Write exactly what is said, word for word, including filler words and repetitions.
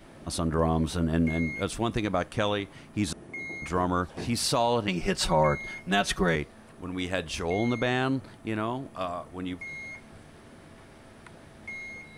on drums, and, and, and that's one thing about Kelly. He's a drummer. He's solid, and he hits hard, and that's great. When we had Joel in the band, you know, uh, when you